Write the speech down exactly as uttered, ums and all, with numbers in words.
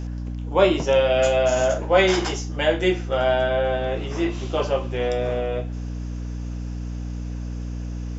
Why is uh why is Maldives uh is it because of the